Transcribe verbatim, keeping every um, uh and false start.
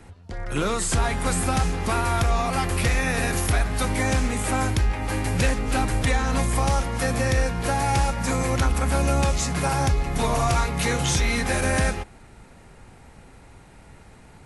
Lo sai questa parola che effetto che mi fa, detta pianoforte, detta ad un'altra velocità, può anche uccidere.